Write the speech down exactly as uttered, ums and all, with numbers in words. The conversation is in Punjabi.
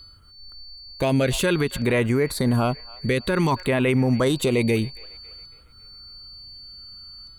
ਕਾਮਰਸ਼ਲ ਵਿੱਚ ਗ੍ਰੈਜੂਏਟ ਸਿਨਹਾ ਬਿਹਤਰ ਮੌਕਿਆਂ ਲਈ ਮੁੰਬਈ ਚਲੇ ਗਈ।